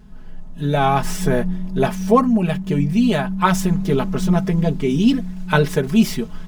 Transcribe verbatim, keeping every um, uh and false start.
las, eh, las fórmulas que hoy día hacen que las personas tengan que ir al servicio